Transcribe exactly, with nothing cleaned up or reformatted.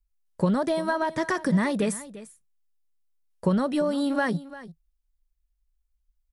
この電話は高くないです。この病院は